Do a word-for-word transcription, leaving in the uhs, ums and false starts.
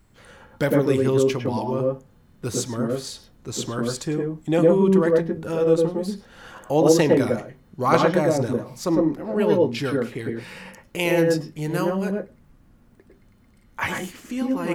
Beverly Hills Chihuahua, The Smurfs, The Smurfs two. You know who directed uh, those movies? All the same guy. Raja Gosnell. Some real jerk here. And you know what? I feel like